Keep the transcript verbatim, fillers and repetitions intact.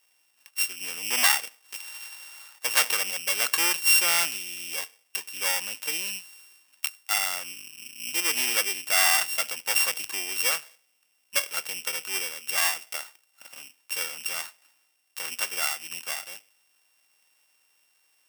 sul mio lungomare. Ho fatto la mia bella corsa di otto chilometri, um, devo dire la verità, è stata un po' faticosa. Beh, la temperatura era già alta, c'erano già trenta gradi mi pare,